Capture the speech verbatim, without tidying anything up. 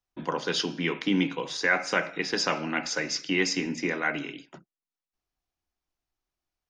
Prozesu biokimiko zehatzak ezezagunak zaizkie zientzialariei.